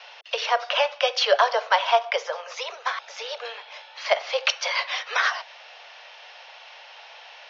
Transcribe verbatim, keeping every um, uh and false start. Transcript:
Ich habe Can't Get You Out of My Head gesungen. Siebenmal. Sieben verfickte Mal.